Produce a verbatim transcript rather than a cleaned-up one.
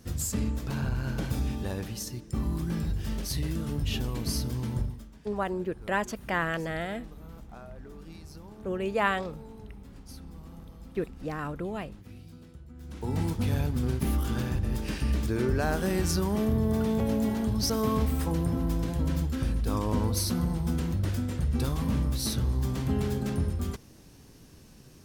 C'est pas la vie s'écoule sur une chanson วันหยุดราชการนะรู้หรือยังหยุดยาวด้วย Au calme frais de la raison enfants dansons dansons